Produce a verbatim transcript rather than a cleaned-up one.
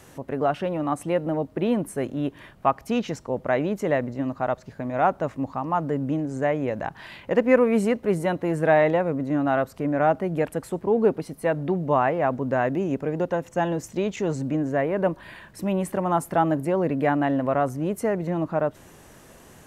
По приглашению наследного принца и фактического правителя Объединенных Арабских Эмиратов Мухаммада бин Заеда. Это первый визит президента Израиля в Объединенные Арабские Эмираты. Герцог с супругой посетят Дубай и Абу-Даби и проведут официальную встречу с бин Заедом, с министром иностранных дел и регионального развития Объединенных Арабских Эмиратов.